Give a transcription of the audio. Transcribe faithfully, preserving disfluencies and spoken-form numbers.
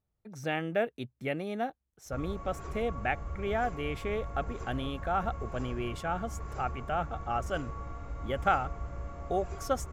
Alexander इत्यनेन समीपस्थे बैक्ट्रियादेशे अपि अनेकाः उपनिवेशाः स्थापिताः आसन्, यथा ओक्सस्